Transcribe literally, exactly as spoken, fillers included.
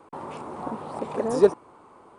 Secret.